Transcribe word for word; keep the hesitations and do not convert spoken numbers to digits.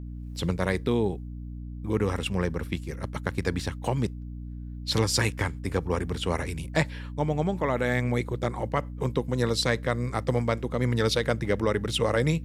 Sementara itu, gue udah harus mulai berpikir apakah kita bisa komit selesaikan tiga puluh hari bersuara ini. Eh, ngomong-ngomong, kalau ada yang mau ikutan Opat untuk menyelesaikan atau membantu kami menyelesaikan tiga puluh hari bersuara ini,